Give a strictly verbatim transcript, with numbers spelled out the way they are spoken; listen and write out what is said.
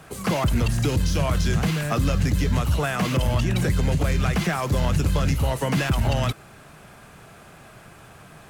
Carton, I'm still charging. I love to get my clown on. Take them away like Calgon to the funny farm from now on.